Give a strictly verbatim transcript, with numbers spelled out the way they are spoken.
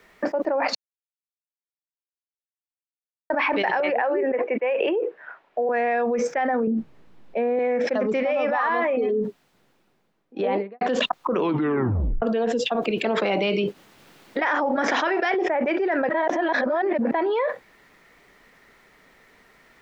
فتره وحشه. انا بحب قوي قوي الابتدائي والثانوي. في الابتدائي بقى يعني جات اصحابك برضه نفس اصحابك اللي كانوا في اعدادي؟ لا هم صحابي بقى اللي في اعدادي لما كانوا مثلا اخدونا لبتانية